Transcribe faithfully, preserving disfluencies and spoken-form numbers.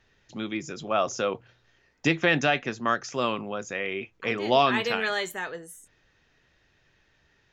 movies as well. So Dick Van Dyke as Mark Sloan was a, a long time. I didn't realize that was...